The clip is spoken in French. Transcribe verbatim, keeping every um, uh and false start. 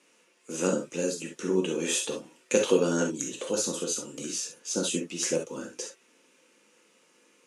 vingt place du Plot de Rustan, quatre-vingt-un mille trois cent soixante-dix Saint-Sulpice-la-Pointe.